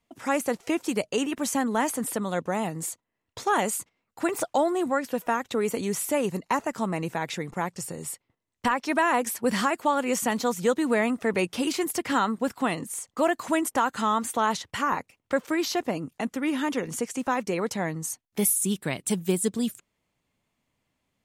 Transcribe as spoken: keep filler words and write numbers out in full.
Priced at fifty to eighty percent less than similar brands. Plus, Quince only works with factories that use safe and ethical manufacturing practices. Pack your bags with high-quality essentials you'll be wearing for vacations to come with Quince. Go to quince.com slash pack for free shipping and three sixty-five day returns. The secret to visibly...